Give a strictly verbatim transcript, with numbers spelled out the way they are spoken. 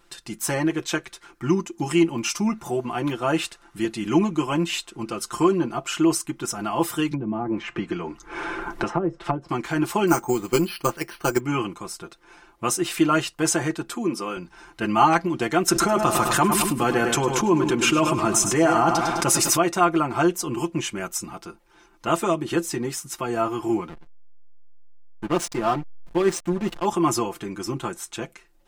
die Zähne gecheckt, Blut-, Urin- und Stuhlproben eingereicht, wird die Lunge geröntgt und als krönenden Abschluss gibt es eine aufregende Magenspiegelung. Das heißt, falls man keine Vollnarkose wünscht, was extra Gebühren kostet. Was ich vielleicht besser hätte tun sollen, denn Magen und der ganze Körper verkrampften bei der Tortur mit dem Schlauch im Hals derart, dass ich zwei Tage lang Hals- und Rückenschmerzen hatte. Dafür habe ich jetzt die nächsten zwei Jahre Ruhe. Sebastian, freust du dich auch immer so auf den Gesundheitscheck?